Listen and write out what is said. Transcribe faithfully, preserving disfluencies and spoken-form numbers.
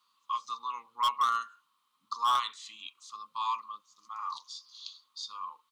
of the little rubber glide feet for the bottom of the mouth. So